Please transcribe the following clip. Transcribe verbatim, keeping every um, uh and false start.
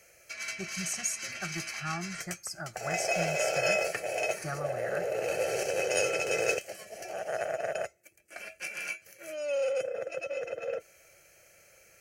It consisted of the townships of Westminster, Delaware,